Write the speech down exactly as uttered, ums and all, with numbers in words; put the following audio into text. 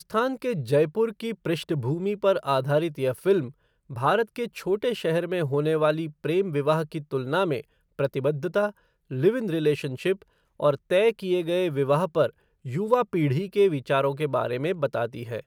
राजस्थान के जयपुर की पृष्ठभूमि पर आधारित यह फ़िल्म भारत के छोटे शहर में होने वाली प्रेम विवाह की तुलना में प्रतिबद्धता, लिव इन रिलेशनशिप और तय किए गए विवाह पर युवा पीढ़ी के विचारों के बारे में बताती है।